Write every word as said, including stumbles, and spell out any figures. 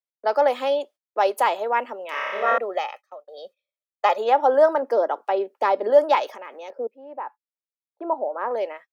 แล้วก็เลยให้ไว้ใจให้ว่านทำงานให้ว่านดูแลเขานี้แต่ทีนี้พอเรื่องมันเกิดออกไปกลายเป็นเรื่องใหญ่ขนาดนี้คือพี่แบบพี่โมโหมากเลยนะ